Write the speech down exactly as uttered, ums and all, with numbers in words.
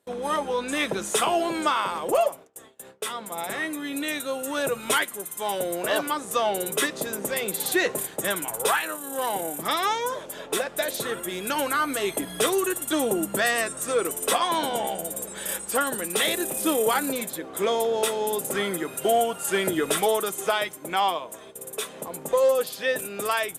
World nigga, so am I. Woo! I'm an angry nigga with a microphone in my zone. Bitches ain't shit. Am I right or wrong, huh? Let that shit be known. I make it do the do. Bad to the bone. Terminator two. I need your clothes and your boots and your motorcycle. No, I'm bullshitting like